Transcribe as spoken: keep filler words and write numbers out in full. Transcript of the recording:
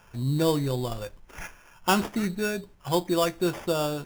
I know you'll love it. I'm Steve Good. I hope you like this uh,